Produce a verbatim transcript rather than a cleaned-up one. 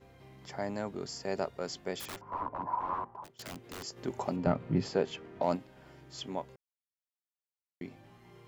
China will set up a special scientists to conduct research on smog.